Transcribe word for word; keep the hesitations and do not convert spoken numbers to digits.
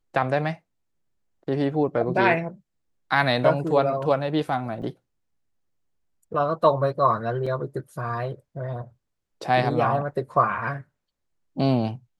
จำได้ไหมที่พี่พูดไปเมื่อจำได้กี้ครับอ่าไหนลก็องทวนคือเราทวนให้พี่ฟังหน่อยดิเราก็ตรงไปก่อนแล้วเลี้ยวไปตึกซ้ายใช่ไหมครับใช่ทีนี้ย้าครับน้องยมาตึกขวาอืม